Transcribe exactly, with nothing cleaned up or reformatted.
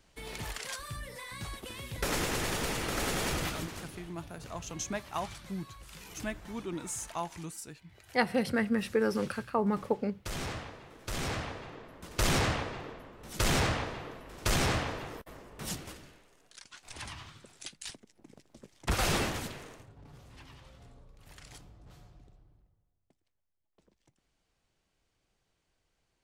Mit Kaffee gemacht habe ich auch schon. Schmeckt auch gut. Schmeckt gut und ist auch lustig. Ja, vielleicht mache ich mir später so einen Kakao, mal gucken.